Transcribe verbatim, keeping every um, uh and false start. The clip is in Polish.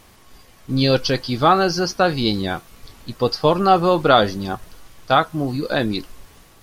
"Nieoczekiwane zestawienia i potworna wyobraźnia..." tak mówił Emil.